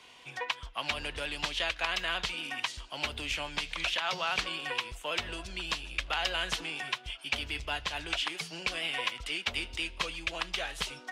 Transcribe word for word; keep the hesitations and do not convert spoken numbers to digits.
I'm on a dolly motion cannabis. I'm on to show make you shower me. Follow me, balance me. You give it back a look for me. Take, take, take all you want, Jassy.